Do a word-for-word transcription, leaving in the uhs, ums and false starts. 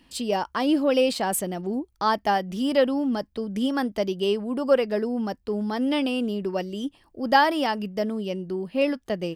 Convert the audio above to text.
ಮೀನಾಕ್ಷಿಯ ಐಹೊಳೆ ಶಾಸನವು ಆತ ಧೀರರು ಮತ್ತು ಧೀಮಂತರಿಗೆ ಉಡುಗೊರೆಗಳು ಮತ್ತು ಮನ್ನಣೆ ನೀಡುವಲ್ಲಿ ಉದಾರಿಯಾಗಿದ್ದನು ಎಂದು ಹೇಳುತ್ತದೆ.